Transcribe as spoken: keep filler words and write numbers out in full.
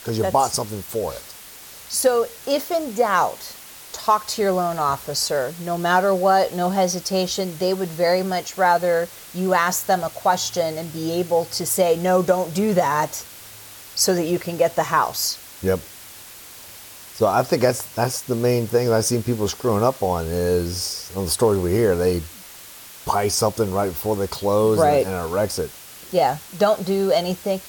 because you That's, bought something for it. So if in doubt, talk to your loan officer. No matter what, no hesitation. They would very much rather you ask them a question and be able to say, no, don't do that, so that you can get the house. Yep. So I think that's that's the main thing that I've seen people screwing up on is, on the stories we hear, they buy something right before they close right. and, and it wrecks it. Yeah, don't do anything.